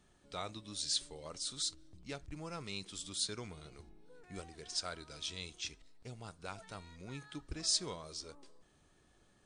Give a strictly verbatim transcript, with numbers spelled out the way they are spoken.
resultado dos esforços e aprimoramentos do ser humano. E o aniversário da gente é uma data muito preciosa.